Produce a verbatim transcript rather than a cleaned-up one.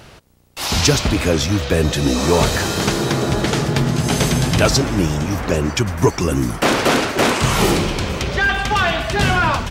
Just because you've been to New York doesn't mean you've been to Brooklyn.